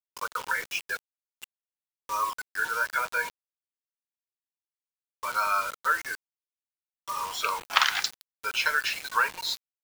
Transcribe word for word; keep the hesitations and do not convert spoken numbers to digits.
like a ranch dip, um, if you're into that kind of thing. But uh, very good. Um, so the cheddar cheese rings.